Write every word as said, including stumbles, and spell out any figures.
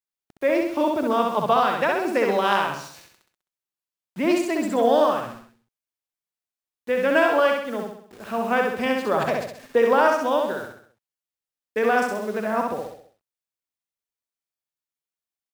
Faith, hope, and love abide. That means they last. These things go on. They're not like, you know, how high the pants rise. They last longer. They last longer than Apple.